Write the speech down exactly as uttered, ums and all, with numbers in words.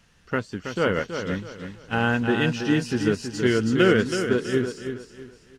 impressive show, actually. And it introduces us to a Lewis that is